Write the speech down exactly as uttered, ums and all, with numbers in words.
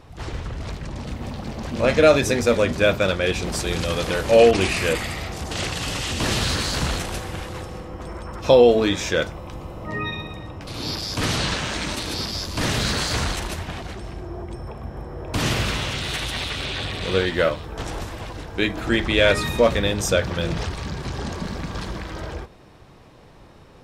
I like it how these things have, like, death animations, so you know that they're... Holy shit. Holy shit. Well, there you go. Big creepy-ass fucking insect man.